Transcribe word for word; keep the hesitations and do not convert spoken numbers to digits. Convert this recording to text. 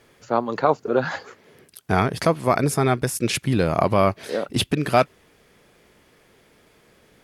haben wir gekauft, oder? Ja, ich glaube, war eines seiner besten Spiele, aber ja. ich bin gerade